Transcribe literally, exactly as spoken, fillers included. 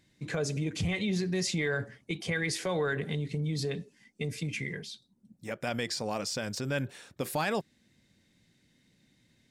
because if you can't use it this year, it carries forward and you can use it in future years. Yep, that makes a lot of sense. And then the final